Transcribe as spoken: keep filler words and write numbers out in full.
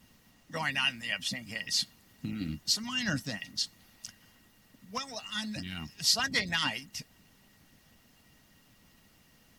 going on in the Epstein case. Hmm. Some minor things. Well, on yeah. Sunday night,